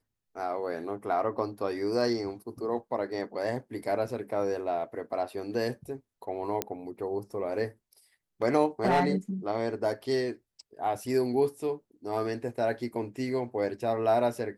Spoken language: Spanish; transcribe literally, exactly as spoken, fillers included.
Ah, bueno, claro, con tu ayuda y en un futuro para que me puedas explicar acerca de la preparación de este, cómo no, con mucho gusto lo haré. Bueno, Melanie, Dale, sí. la verdad que ha sido un gusto nuevamente estar aquí contigo, poder charlar acerca